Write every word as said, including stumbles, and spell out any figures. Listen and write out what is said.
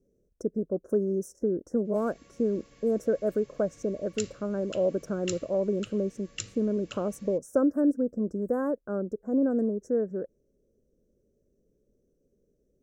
to people please, to, to want to answer every question every time, all the time, with all the information humanly possible. Sometimes we can do that, um, depending on the nature of your